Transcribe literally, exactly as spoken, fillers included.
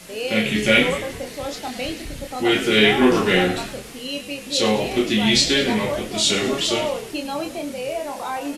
Thank you, thank with a rubber band. So I'll put the yeast in and I'll put the soda. So.